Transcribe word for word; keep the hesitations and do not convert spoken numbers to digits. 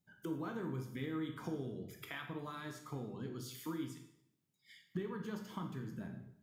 The weather was very cold, capitalized cold. It was freezing. They were just hunters then.